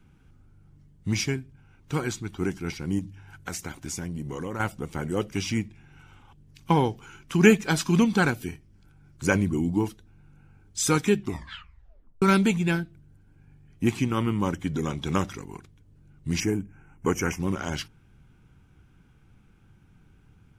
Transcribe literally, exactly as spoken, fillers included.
میشل تا اسم تورک را شنید از تخت سنگی بالا رفت و فریاد کشید: آه، تورک از کدوم طرفه؟ زنی به او گفت: ساکت باش، دارن بگیرن. یکی نام مارکی دولانتناک را برد. میشل با چشمان اشک